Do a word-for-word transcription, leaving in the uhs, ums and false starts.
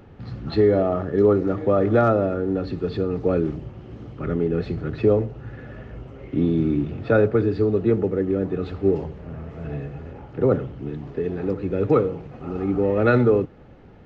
Llega el gol en una jugada aislada, en una situación en la cual para mí no es infracción. Y ya después del segundo tiempo prácticamente no se jugó. Eh, pero bueno, es la lógica del juego. Cuando el equipo va ganando,